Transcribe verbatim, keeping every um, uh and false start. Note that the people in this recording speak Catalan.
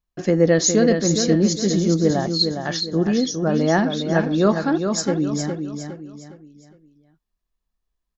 Federació de Pensionistes i Jubilats, Astúries, Balears, La Rioja i Sevilla.